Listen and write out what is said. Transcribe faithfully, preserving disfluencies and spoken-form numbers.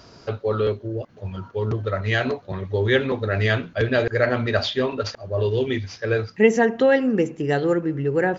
el pueblo de Cuba, con el pueblo ucraniano, con el gobierno ucraniano. Hay una gran admiración de Volodymyr Zelensky. Resaltó el investigador bibliográfico